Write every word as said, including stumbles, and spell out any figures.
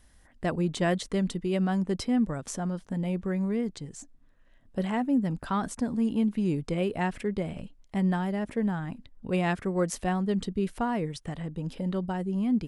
that we judged them to be among the timber of some of the neighboring ridges. But having them constantly in view day after day, and night after night, we afterwards found them to be fires that had been kindled by the Indians.